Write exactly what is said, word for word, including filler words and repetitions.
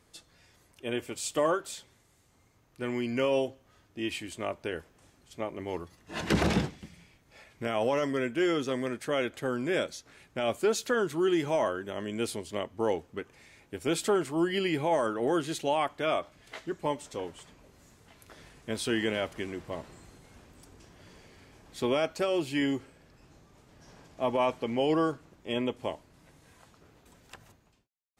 And if it starts, then we know the issue's not there. It's not in the motor. Now what I'm going to do is I'm going to try to turn this. Now if this turns really hard, I mean this one's not broke, but if this turns really hard or is just locked up, your pump's toast. And so you're going to have to get a new pump. So that tells you about the motor and the pump.